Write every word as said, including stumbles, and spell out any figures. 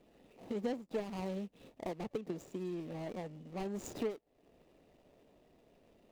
It's just dry and nothing to see, right? And one straight